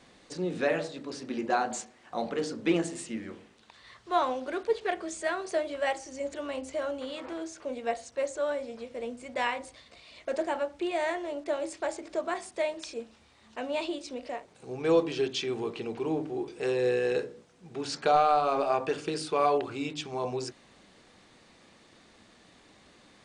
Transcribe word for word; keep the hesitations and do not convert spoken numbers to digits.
Esse universo de possibilidades a um preço bem acessível. Bom, um grupo de percussão são diversos instrumentos reunidos, com diversas pessoas de diferentes idades. Eu tocava piano, então isso facilitou bastante a minha rítmica. O meu objetivo aqui no grupo é buscar aperfeiçoar o ritmo, a música.